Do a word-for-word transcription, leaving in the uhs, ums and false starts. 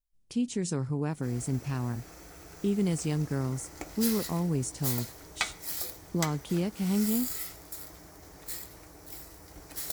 teachers or whoever is in power. Even as young girls, we were always told, shh, blog kia kahenge?